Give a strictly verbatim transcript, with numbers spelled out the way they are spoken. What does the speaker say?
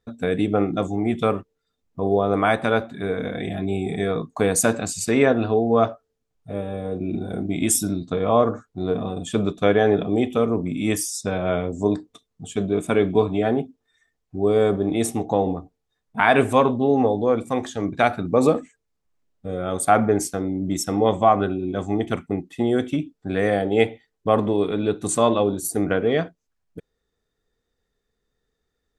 تقريبا افوميتر. هو انا معايا ثلاث يعني آه، قياسات اساسيه، اللي هو آه، ال- بيقيس التيار، ل- شدة التيار يعني الأميتر، وبيقيس آه، فولت شدة فرق الجهد يعني، وبنقيس مقاومة. عارف برضو موضوع الفانكشن بتاعة البزر، آه، أو ساعات بنسم بيسموها في بعض الافوميتر كونتينيوتي، اللي هي يعني إيه برضو الاتصال أو الاستمرارية.